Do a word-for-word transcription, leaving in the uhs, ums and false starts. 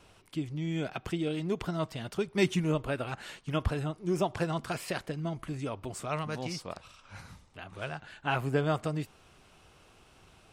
qui est venu a priori nous présenter un truc, mais qui nous en présentera, qui nous en, présente, nous en présentera certainement plusieurs. Bonsoir Jean-Baptiste. Bonsoir. Ben voilà. Ah, vous avez entendu